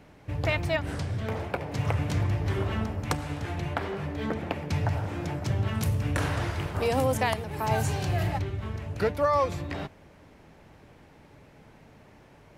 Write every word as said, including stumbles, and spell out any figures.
Stand two. Yehova's got in the prize. Good throws.